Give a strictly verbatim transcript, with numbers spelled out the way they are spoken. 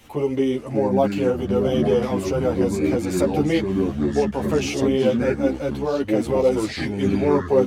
couldn't be more luckier with the way that Australia has, has accepted me, both professionally at, at, at work as well as in, in the workplace.